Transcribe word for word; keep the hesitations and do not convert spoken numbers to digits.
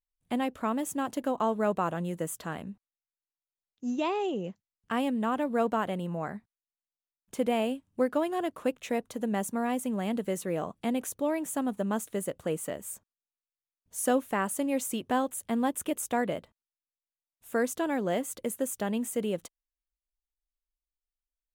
And I promise not to go all robot on you this time. Yay! I am not a robot anymore. Today, we're going on a quick trip to the mesmerizing land of Israel and exploring some of the must-visit places. So fasten your seatbelts and let's get started. First on our list is the stunning city of